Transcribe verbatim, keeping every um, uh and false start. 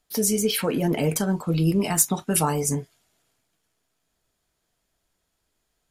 musste sie sich vor ihren älteren Kollegen erst noch beweisen.